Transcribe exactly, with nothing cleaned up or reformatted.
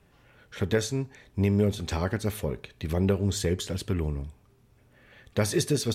Stattdessen nehmen wir uns den Tag als Erfolg, die Wanderung selbst als Belohnung. Das ist es, was